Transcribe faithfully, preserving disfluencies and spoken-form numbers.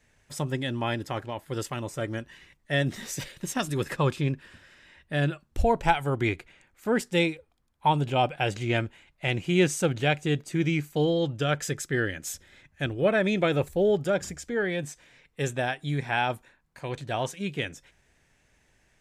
something in mind to talk about for this final segment, and this, this has to do with coaching. And poor Pat Verbeek, first day on the job as G M, and he is subjected to the full Ducks experience. And what I mean by the full Ducks experience is that you have Coach Dallas Eakins.